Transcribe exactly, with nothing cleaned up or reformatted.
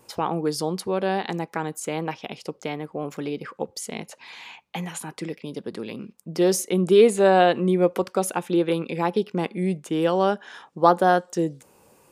wat ongezond worden en dan kan het zijn dat je echt op het einde gewoon volledig op bent. En dat is natuurlijk niet de bedoeling. Dus in deze nieuwe podcastaflevering ga ik met u delen wat dat de